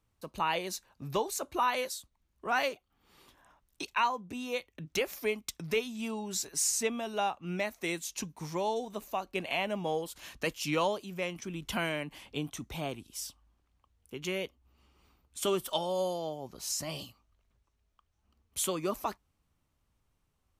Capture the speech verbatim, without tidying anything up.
suppliers, those suppliers, right? Albeit different, they use similar methods to grow the fucking animals that y'all eventually turn into patties. Legit. So it's all the same. So your fuck